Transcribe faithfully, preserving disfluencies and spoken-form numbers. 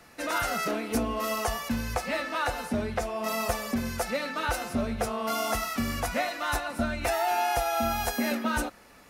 El malo soy yo, el malo soy yo, el malo soy yo, el malo soy yo, el malo.